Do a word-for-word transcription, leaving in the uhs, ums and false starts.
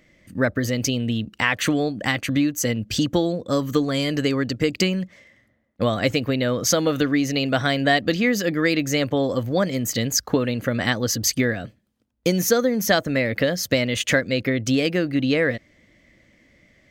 representing the actual attributes and people of the land they were depicting? Well, I think we know some of the reasoning behind that, but here's a great example of one instance, quoting from Atlas Obscura. In southern South America, Spanish chartmaker Diego Gutierrez